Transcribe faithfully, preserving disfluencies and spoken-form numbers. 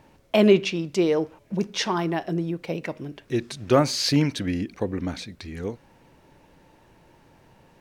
energy deal with China and the U K government? It does seem to be a problematic deal.